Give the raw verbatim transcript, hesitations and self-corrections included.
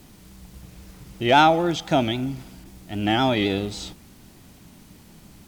The hour is coming, and now is,